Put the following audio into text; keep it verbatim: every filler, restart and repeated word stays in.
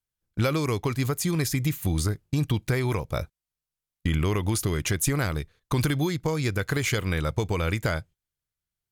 La loro coltivazione si diffuse in tutta Europa. Il loro gusto eccezionale contribuì poi ad accrescerne la popolarità.